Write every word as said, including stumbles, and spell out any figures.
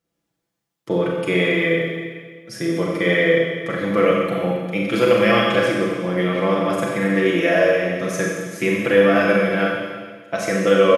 Porque, sí, porque, por ejemplo, como incluso los medios más clásicos, como que los Robot Master tienen debilidades, entonces siempre va a terminar haciéndolo